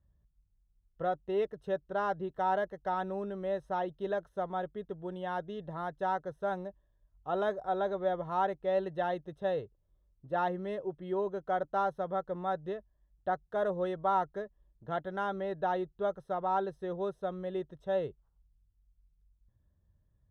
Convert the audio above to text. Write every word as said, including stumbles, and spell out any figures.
प्रत्येक क्षेत्राधिकारक कानूनमे साइकिलक समर्पित बुनियादी ढाँचाक सङ्ग अलग अलग व्यवहार कयल जाइत छै, जाहिमे उपयोगकर्तासभक मध्य टक्कर होयबाक घटनामे दायित्वक सवाल सेहो सम्मिलित छै।